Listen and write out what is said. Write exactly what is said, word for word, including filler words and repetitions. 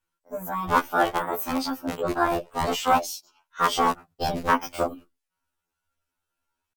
Sein Nachfolger als Herrscher von Dubai war der Scheich Hashab bin Maktoum.